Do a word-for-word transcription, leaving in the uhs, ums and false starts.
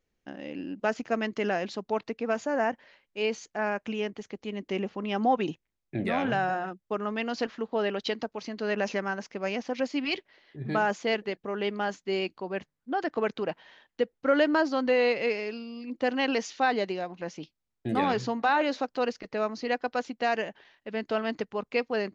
El- básicamente la- el soporte que vas a dar es a clientes que tienen telefonía móvil, ¿no? Ya. La, por lo menos el flujo del ochenta por ciento de las llamadas que vayas a recibir va Ujú. a ser de problemas de cobertura, no de cobertura, de problemas donde eh, el internet les falla, digámoslo así. No, Ya. son varios factores que te vamos a ir a capacitar eh, eventualmente por qué pueden